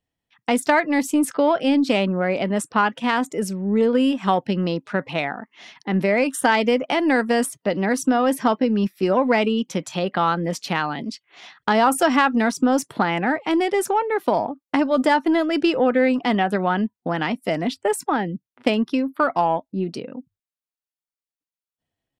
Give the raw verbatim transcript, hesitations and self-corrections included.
I start nursing school in January, and this podcast is really helping me prepare. I'm very excited and nervous, but Nurse Mo is helping me feel ready to take on this challenge. I also have Nurse Mo's planner, and it is wonderful. I will definitely be ordering another one when I finish this one. Thank you for all you do.